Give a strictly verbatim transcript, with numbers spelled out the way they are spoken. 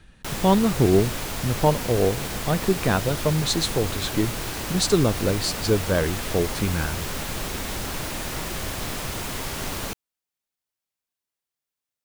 Upon the whole, and upon all I could gather from Missus Fortescue, Mister Lovelace is a very faulty man.